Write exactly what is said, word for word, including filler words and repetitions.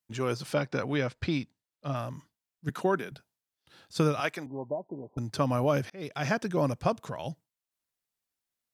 enjoy is the fact that we have Pete um, recorded so that I can go back to this and tell my wife, hey, I had to go on a pub crawl